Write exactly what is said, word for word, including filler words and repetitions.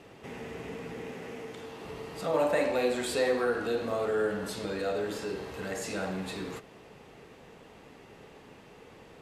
So I want to thank Laser Saber, Live Motor, and some of the others that, that I see on YouTube.